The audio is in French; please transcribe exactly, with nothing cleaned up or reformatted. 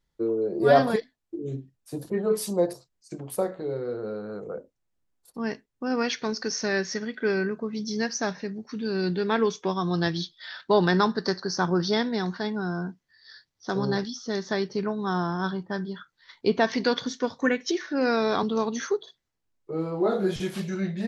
Euh, et Ouais, après, ouais. c'est très dur de s'y mettre. C'est pour ça que, euh, ouais. Ouais, ouais, ouais, je pense que ça- c'est vrai que le, le covid dix-neuf, ça a fait beaucoup de, de mal au sport, à mon avis. Bon, maintenant, peut-être que ça revient, mais enfin, euh, ça, à mon Mm. avis, ça, ça a été long à, à rétablir. Et t'as fait d'autres sports collectifs, euh, en dehors du foot? Euh, ouais, ben, j'ai fait du rugby